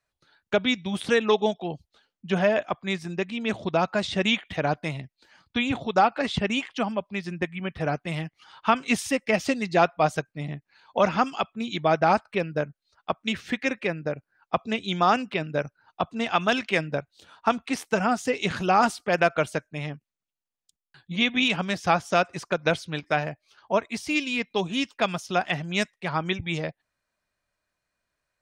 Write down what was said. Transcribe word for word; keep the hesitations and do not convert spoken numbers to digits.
कभी दूसरे लोगों को जो है अपनी जिंदगी में खुदा का शरीक ठहराते हैं। तो ये खुदा का शरीक जो हम अपनी जिंदगी में ठहराते हैं, हम इससे कैसे निजात पा सकते हैं? और हम अपनी इबादत के अंदर, अपनी फिक्र के अंदर, अपने ईमान के अंदर, अपने अमल के अंदर हम किस तरह से इखलास पैदा कर सकते हैं, ये भी हमें साथ साथ इसका दर्स मिलता है। और इसीलिए तौहीद का मसला अहमियत के हामिल भी है।